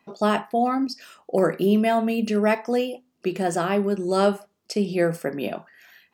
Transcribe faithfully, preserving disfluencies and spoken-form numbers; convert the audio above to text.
platforms or email me directly because I would love to hear from you.